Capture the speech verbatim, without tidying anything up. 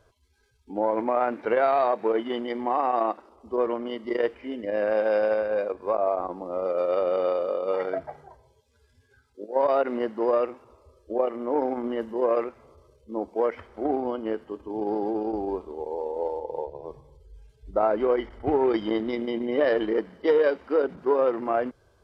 Mult mă întreabă inima, dormi de cineva, măi. Ori mi dor, ori nu mi dor, nu poți spune tuturor. Dar eu-i spui inimii mele, de că dor mai